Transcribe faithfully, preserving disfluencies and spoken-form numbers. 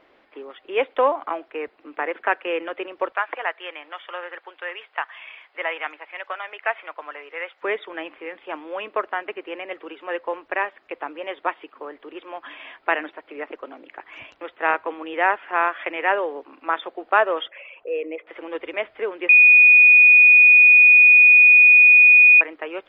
Y esto, aunque parezca que no tiene importancia, la tiene, no solo desde el punto de vista de la dinamización económica, sino, como le diré después, una incidencia muy importante que tiene en el turismo de compras, que también es básico, el turismo para nuestra actividad económica. Nuestra comunidad ha generado más ocupados en este segundo trimestre, un diez cuarenta y ocho